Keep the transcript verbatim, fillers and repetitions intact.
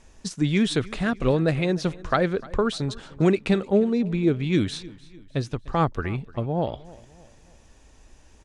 is the use of capital in the hands of private persons when it can only be of use as the property of all.